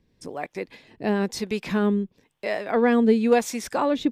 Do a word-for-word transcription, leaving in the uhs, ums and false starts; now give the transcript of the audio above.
elected uh, to become uh, around the U S C Scholarship